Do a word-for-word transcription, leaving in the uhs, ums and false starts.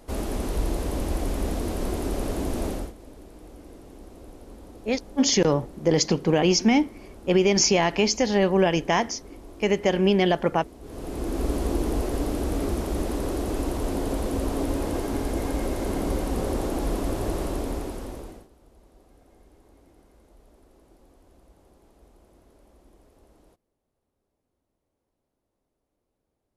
És funció de l'estructuralisme evidenciar aquestes regularitats que determinen la probabilitat.